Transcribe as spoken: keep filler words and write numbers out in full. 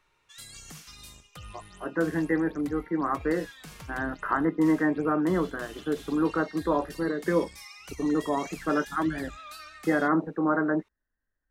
और दस घंटे में समझो कि वहाँ पे खाने पीने का इंतजाम नहीं होता है। जैसे तुम लोग का, तुम तो ऑफिस में रहते हो, तो तुम लोग का ऑफिस वाला काम है कि आराम से तुम्हारा लंच